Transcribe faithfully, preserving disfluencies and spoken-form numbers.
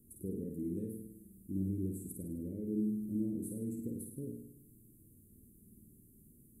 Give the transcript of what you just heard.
support wherever you live. You know, he lives just down the road, and, and rightly so, he should get the support.